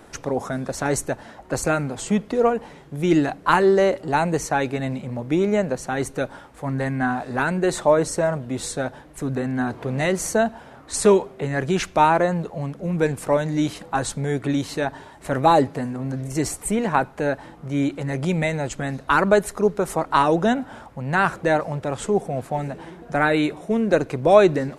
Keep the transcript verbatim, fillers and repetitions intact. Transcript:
gesprochen. Das heißt, das Land Südtirol will alle landeseigenen Immobilien, das heißt von den Landeshäusern bis zu den Tunnels, so energiesparend und umweltfreundlich als möglich verwalten. Und dieses Ziel hat die Energiemanagement-Arbeitsgruppe vor Augen. Und nach der Untersuchung von dreihundert Gebäuden